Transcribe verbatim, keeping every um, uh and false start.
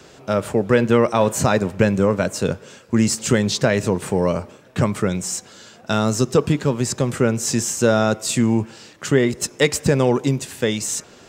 uh, for Blender outside of Blender. That's a really strange title for a conference. Uh, the topic of this conference is uh, to create external interface